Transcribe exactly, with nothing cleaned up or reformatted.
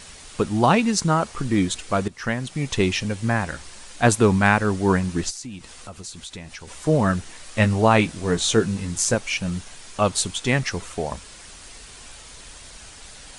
But light is not produced by the transmutation of matter, as though matter were in receipt of a substantial form, and light were a certain inception of substantial form.